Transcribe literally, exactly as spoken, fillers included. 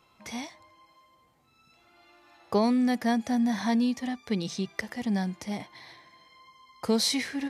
こんな簡単なハニートラップに引っかかるなんて腰古っ